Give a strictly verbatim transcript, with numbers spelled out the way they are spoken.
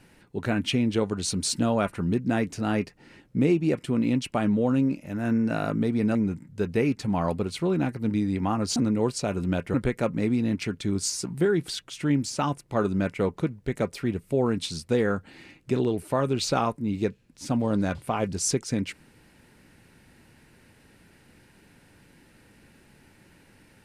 We'll kind of change over to some snow after midnight tonight, maybe up to an inch by morning, and then uh, maybe another the, the day tomorrow. But it's really not going to be the amount of on the north side of the metro. Going to pick up maybe an inch or two. It's a very extreme south part of the metro could pick up three to four inches there. Get a little farther south, and you get somewhere in that five to six inch.